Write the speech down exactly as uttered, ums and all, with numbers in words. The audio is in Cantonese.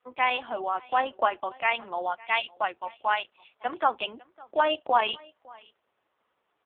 雞，佢話龜貴過雞，我話雞貴過龜。咁究竟龜貴